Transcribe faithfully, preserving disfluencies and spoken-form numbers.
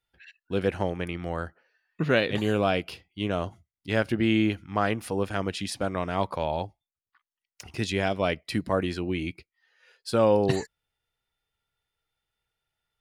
live at home anymore. Right. And you're like, you know, you have to be mindful of how much you spend on alcohol because you have like two parties a week. So